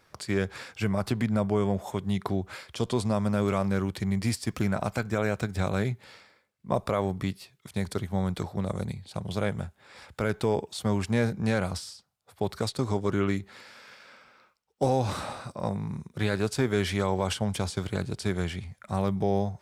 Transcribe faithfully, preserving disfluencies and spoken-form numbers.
že máte byť na bojovom chodníku, čo to znamenajú ranné rutiny, disciplína a tak ďalej a tak ďalej, má právo byť v niektorých momentoch unavený, samozrejme. Preto sme už nie, nieraz v podcastoch hovorili o um, riadiacej veži a o vašom čase v riadiacej veži, alebo